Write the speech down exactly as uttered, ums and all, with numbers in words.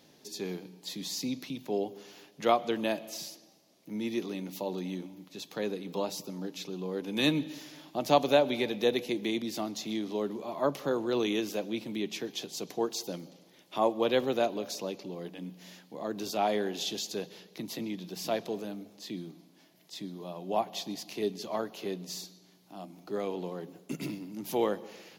to, to see people drop their nets immediately and to follow you. Just pray that you bless them richly, Lord. And then on top of that, we get to dedicate babies onto you, Lord. Our prayer really is that we can be a church that supports them, how whatever that looks like, Lord. And our desire is just to continue to disciple them, to to uh, watch these kids, our kids, um, grow, Lord. And for